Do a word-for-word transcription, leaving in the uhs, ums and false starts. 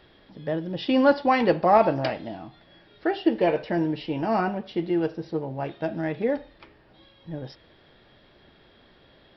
Bed of the machine. Let's wind a bobbin right now. First we've got to turn the machine on, which you do with this little white button right here. Notice